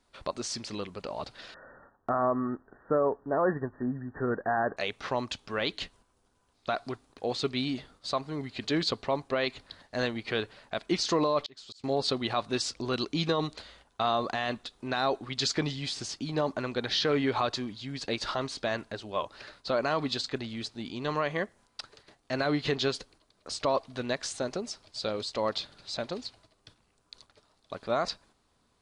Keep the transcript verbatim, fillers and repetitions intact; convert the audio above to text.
but this seems a little bit odd. Um, so now as you can see, we could add a prompt break. That would also be something we could do, so prompt break, and then we could have extra large, extra small, so we have this little enum, um, and now we're just going to use this enum, and I'm going to show you how to use a time span as well. So now we're just going to use the enum right here, and now we can just start the next sentence, so start sentence, like that,